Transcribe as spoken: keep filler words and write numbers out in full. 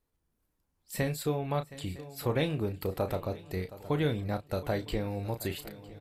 戦争末期、ソ連軍と戦って捕虜になった体験を持つ人。